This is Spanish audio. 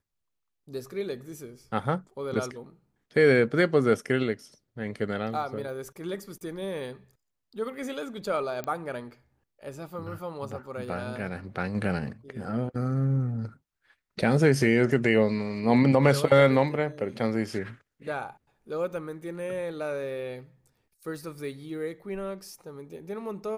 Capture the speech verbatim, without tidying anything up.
De Skrillex, dices. Ajá. O del de Sk- álbum. sí, de, pues, sí, pues de Skrillex en general, o Ah, sea. mira, de Skrillex pues tiene... Yo creo que sí la he escuchado, la de Bangarang. Esa fue muy Ba- famosa ba- por allá. Bangarang, Bangarang. Y, Ah, chance y sí, es que te digo, no, no, me no y me luego suena el también nombre, pero tiene... chance y sí. Ya. Luego también tiene la de First of the Year Equinox. También tiene, tiene un montón.